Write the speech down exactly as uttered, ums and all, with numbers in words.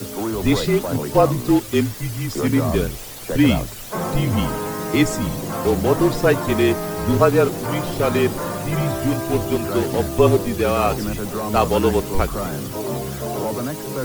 দেশে উৎপাদিত LPG cylinder, fridge, TV, AC ও মোটরসাইকেলে দুই হাজার উনিশ সালের তিরিশ জুন পর্যন্ত অব্যাহতি দেওয়া আছে, তা বলবৎ থাকবে।